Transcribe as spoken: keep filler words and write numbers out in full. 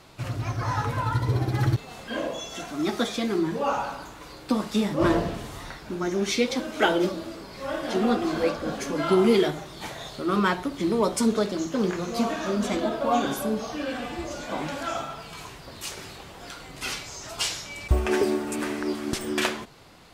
Còn nhắc tôi xếp nào mà to kia mà mà chúng xếp chắc bờ đi chúng nó tụi vậy chuột nhiều đi là rồi nó mà lúc thì nó là chân tôi chẳng cho mình nó chịu không xài nó quá là xinh